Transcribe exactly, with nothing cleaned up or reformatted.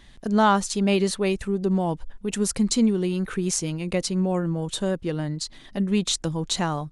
At last he made his way through the mob, which was continually increasing and getting more and more turbulent, and reached the hotel.